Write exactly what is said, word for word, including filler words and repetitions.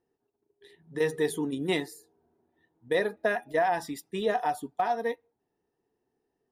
Desde su niñez, Berta ya asistía a su padre